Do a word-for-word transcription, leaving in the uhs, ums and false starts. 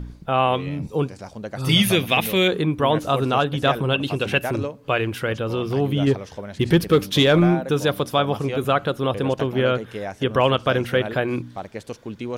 Ähm, und diese Waffe in Browns Arsenal, die darf man halt nicht unterschätzen bei dem Trade. Also so wie, wie Pittsburghs G M das ja vor zwei Wochen gesagt hat, so nach dem Motto, wir, hier Brown hat bei dem Trade keinen